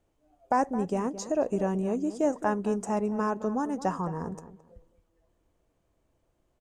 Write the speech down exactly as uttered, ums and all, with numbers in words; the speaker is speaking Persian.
بعد میگن چرا ایرانی‌ها یکی از غمگین‌ترین مردمان جهانند.